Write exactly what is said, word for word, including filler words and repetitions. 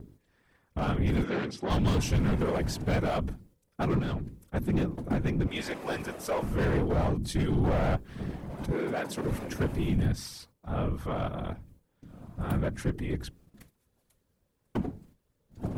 Um, either they're in slow motion or they're like sped up. I don't know. I think it, I think the music lends itself very well to uh, to that sort of trippiness of uh, uh, that trippy experience.